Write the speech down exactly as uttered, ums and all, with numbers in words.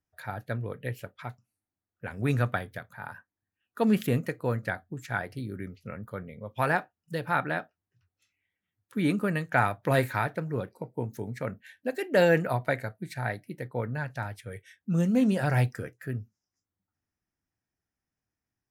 ขาตำรวจได้สักพักหลังวิ่งเข้าไปจับขาก็มีเสียงตะโกนจากผู้ชายที่อยู่ริมถนนคนหนึ่งว่าพอแล้วได้ภาพแล้วผู้หญิงคนดังกล่าวปล่อยขาตำรวจควบคุมฝูงชนแล้วก็เดินออกไปกับผู้ชายที่ตะโกนหน้าตาเฉยเหมือนไม่มีอะไรเกิดขึ้น